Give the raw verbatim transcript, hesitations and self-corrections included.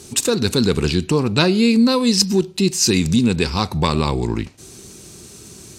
fel de fel de vrăjitori, dar ei n-au izbutit să-i vină de hac balaurului.